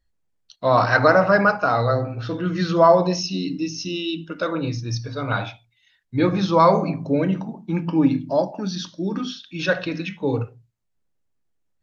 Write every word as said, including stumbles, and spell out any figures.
Ó, agora vai matar. Agora, sobre o visual desse, desse protagonista, desse personagem. Meu visual icônico inclui óculos escuros e jaqueta de couro.